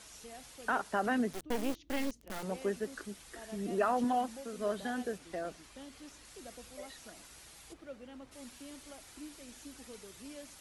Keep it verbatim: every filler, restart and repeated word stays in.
Ah, tá bem, mas isso é diferente. Não é uma coisa que, que almoças ou jantas, certo? E da população. O programa contempla trinta e cinco rodovias